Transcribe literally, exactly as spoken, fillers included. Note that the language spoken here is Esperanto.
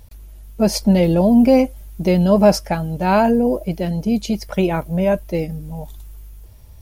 Post nelonge denova skandalo etendiĝis pri armea temo.